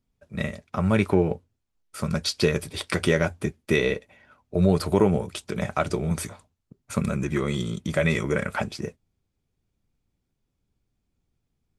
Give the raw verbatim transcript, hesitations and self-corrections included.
ね、あんまりこう、そんなちっちゃいやつで引っ掛けやがってって思うところもきっとね、あると思うんですよ。そんなんで病院行かねえよぐらいの感じで。